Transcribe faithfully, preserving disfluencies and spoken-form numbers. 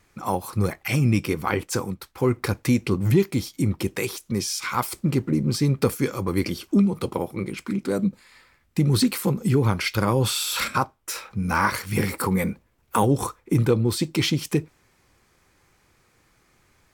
auch nur einige Walzer- und Polka-Titel wirklich im Gedächtnis haften geblieben sind, dafür aber wirklich ununterbrochen gespielt werden. Die Musik von Johann Strauss hat Nachwirkungen, auch in der Musikgeschichte.